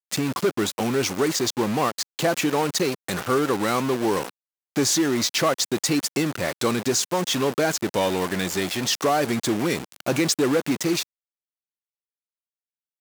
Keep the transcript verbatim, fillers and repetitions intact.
Team Clippers owner's racist remarks captured on tape and heard around the world. The series charts the tape's impact on a dysfunctional basketball organization striving to win against their reputation